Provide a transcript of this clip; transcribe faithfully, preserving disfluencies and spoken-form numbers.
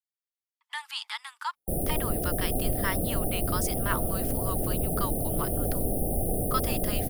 Đơn vị đã nâng cấp, thay đổi và cải tiến khá nhiều để có diện mạo mới phù hợp với nhu cầu của mọi ngư thủ. Có thể thấy